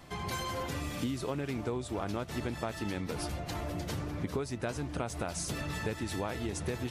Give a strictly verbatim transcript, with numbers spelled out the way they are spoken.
He is honoring those who are not even party members. Because he doesn't trust us, that is why he established